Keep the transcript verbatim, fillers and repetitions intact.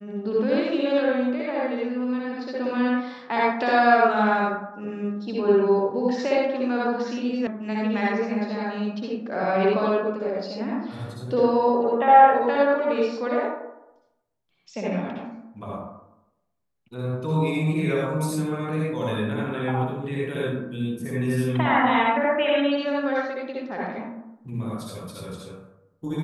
দুটোই female oriented আর living woman হচ্ছে তোমার একটা কি বলবো বুক সেট কিংবা বুক সিরিজ নাকি ম্যাগাজিন আছে, আমি ঠিক রিকল করতে পারছি না। তো ওটা ওটার উপর বেস করে সিনেমাটা। বাহ, তো এই এরকম সিনেমাটাই করে না, মানে মোটামুটি একটা ফেমিনিজম, হ্যাঁ হ্যাঁ একটা ফেমিনিজম পার্সপেক্টিভ থাকে। আচ্ছা আচ্ছা আচ্ছা, খুবই